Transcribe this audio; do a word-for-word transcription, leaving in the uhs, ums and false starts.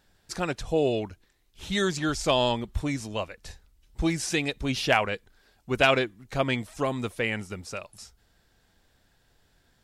It's kind of told, here's your song, please love it. Please sing it, please shout it, without it coming from the fans themselves.